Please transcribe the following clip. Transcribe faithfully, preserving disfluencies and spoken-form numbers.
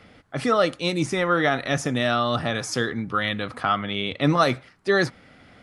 I feel like Andy Samberg on S N L had a certain brand of comedy, and like there is